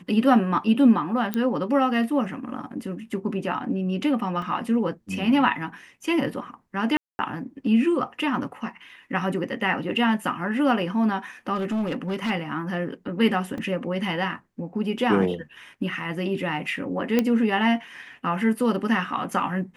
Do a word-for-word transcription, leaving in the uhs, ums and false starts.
一段忙一顿忙乱，所以我都不知道该做什么了，就就会比较你你这个方法好，就是我前一天晚上先给它做好，然后第二天早上一热，这样的快，然后就给它带过去，这样早上热了以后呢，到了中午也不会太凉，它呃味道损失也不会太大。我估计这样是对，你孩子一直爱吃。我这就是原来老是做的不太好，早上